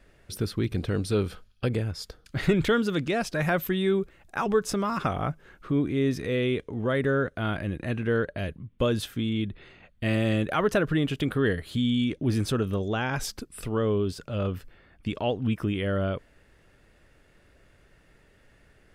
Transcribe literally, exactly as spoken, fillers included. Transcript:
This week in terms of a guest. In terms of a guest, I have for you Albert Samaha, who is a writer uh, and an editor at BuzzFeed. And Albert's had a pretty interesting career. He was in sort of the last throes of the alt-weekly era.